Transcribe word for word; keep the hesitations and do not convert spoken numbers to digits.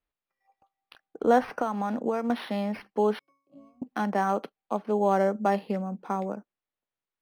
Less common were machines pushed in and out of the water by human power.